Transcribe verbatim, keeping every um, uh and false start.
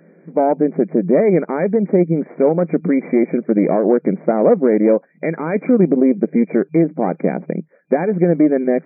evolved into today, and I've been taking so much appreciation for the artwork and style of radio, and I truly believe the future is podcasting. That is going to be the next